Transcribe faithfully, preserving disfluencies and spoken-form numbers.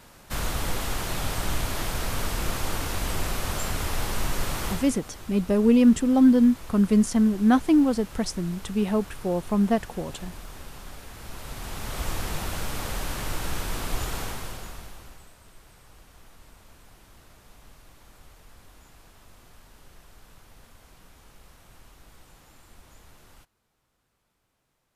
A visit made by William to London convinced him that nothing was at present to be hoped for from that quarter.